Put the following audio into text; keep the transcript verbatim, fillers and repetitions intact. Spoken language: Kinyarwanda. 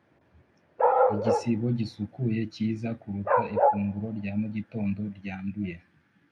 igisibo gisukuye cyiza kuruta ifunguro rya mugitondo ryanduye